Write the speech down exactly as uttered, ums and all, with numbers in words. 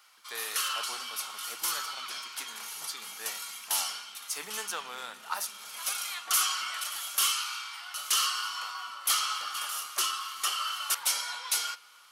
그때 잘 보이는 것처럼 대부분의 사람들이 느끼는 통증인데 어. 재밌는 점은 아주